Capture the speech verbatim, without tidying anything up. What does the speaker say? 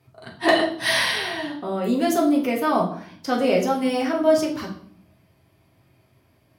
어 이묘섭님께서 저도 예전에 한 번씩 박